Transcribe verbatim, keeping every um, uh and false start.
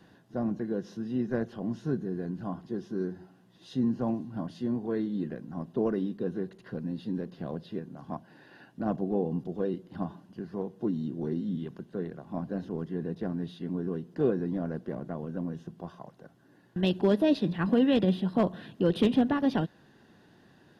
让这个实际在从事的人哈，就是心中哈心灰意冷哈，多了一个这个可能性的条件了哈。那不过我们不会哈，就是说不以为意也不对了哈。但是我觉得这样的行为，如果个人要来表达，我认为是不好的。美国在审查辉瑞的时候，有全程八个小时。